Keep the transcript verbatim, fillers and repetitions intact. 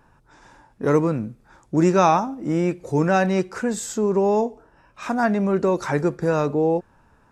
여러분, 우리가 이 고난이 클수록 하나님을 더 갈급해하고